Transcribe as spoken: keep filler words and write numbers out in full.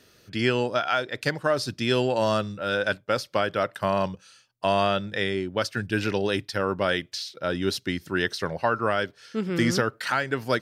deal. I, I came across a deal on uh, at best buy dot com on a Western Digital eight terabyte uh, U S B three external hard drive. Mm-hmm. These are kind of like